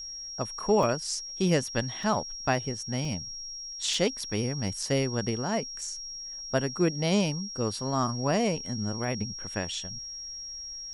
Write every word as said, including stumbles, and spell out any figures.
Of course, he has been helped by his name. Shakespeare may say what he likes, but a good name goes a long way in the writing profession.